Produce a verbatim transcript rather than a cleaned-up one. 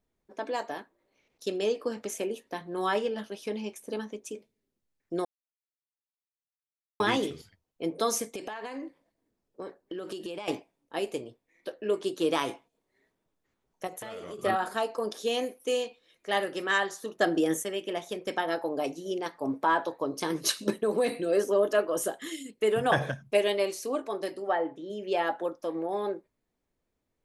tanta plata que médicos especialistas no hay en las regiones extremas de Chile. No Dicho hay. sea. Entonces te pagan bueno, lo que queráis. Ahí tenéis. Lo que queráis. ¿Cachai? Y Claro. trabajáis con gente, claro que más al sur también se ve que la gente paga con gallinas, con patos, con chanchos, pero bueno, eso es otra cosa. Pero no, pero en el sur, ponte tú Valdivia, Puerto Montt,